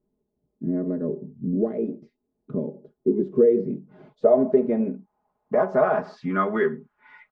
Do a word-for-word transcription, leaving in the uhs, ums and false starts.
and have like a white cult. It was crazy. So I'm thinking, that's us, you know, we're,